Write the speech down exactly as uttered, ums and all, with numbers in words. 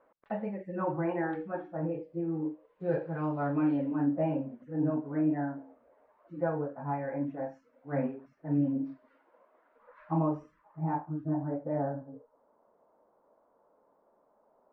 I think it's a no-brainer. As much as I hate to do, do it, put all of our money in one thing, it's a no-brainer to go with the higher interest rate. I mean, almost a half percent right there.